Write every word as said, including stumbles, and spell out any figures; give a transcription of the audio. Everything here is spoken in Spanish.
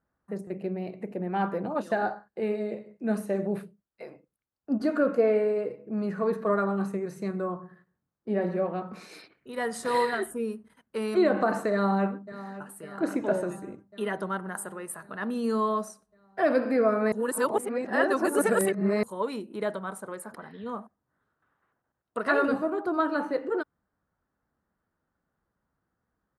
de que me, de que me mate, ¿no? O sea, eh, no sé, buf, eh, yo creo que mis hobbies por ahora van a seguir siendo ir al yoga, Ir al yoga, sí. ir a Em, pasear, pasear. cositas O así. ir a tomar unas cervezas con amigos. Efectivamente. Un- ¿se- se- me- ¿Te puedes hacer así un hobby? ¿Ir a tomar cervezas con amigos? Porque a A mí lo me- mejor no tomas la cerveza. Bueno,